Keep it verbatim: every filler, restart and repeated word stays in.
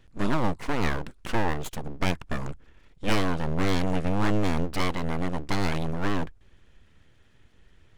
The whole crowd, closed to the backbone, yelled and ran, leaving one man dead and another dying in the road.